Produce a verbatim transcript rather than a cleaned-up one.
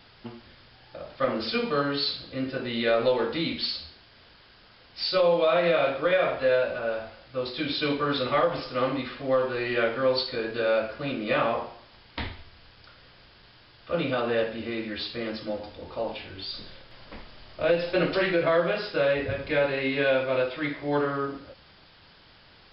uh, from the supers into the uh, lower deeps. So I uh, grabbed uh, uh, those two supers and harvested them before the uh, girls could uh, clean me out. Funny how that behavior spans multiple cultures. Uh, it's been a pretty good harvest. I, I've got a uh, about a three-quarter